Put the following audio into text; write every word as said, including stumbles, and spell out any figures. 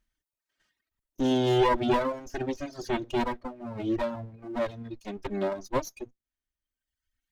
Y había un servicio social que era como ir a un lugar en el que entrenabas básquet.